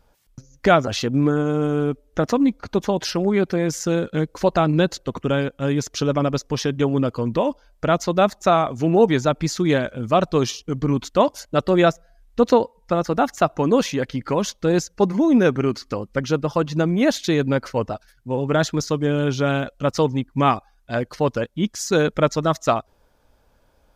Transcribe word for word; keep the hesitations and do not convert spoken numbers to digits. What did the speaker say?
Zgadza się. Pracownik to, co otrzymuje, to jest kwota netto, która jest przelewana bezpośrednio mu na konto. Pracodawca w umowie zapisuje wartość brutto, natomiast to, co pracodawca ponosi, jaki koszt, to jest podwójne brutto, także dochodzi nam jeszcze jedna kwota. Wyobraźmy sobie, że pracownik ma kwotę X, pracodawca